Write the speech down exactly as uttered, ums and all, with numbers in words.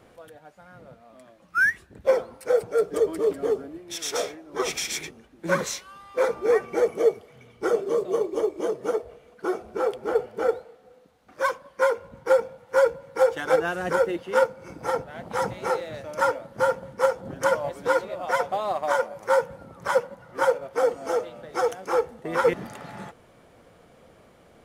ولی حسن نداره. چرا در رد تکی؟ رد تکی ها ها تکی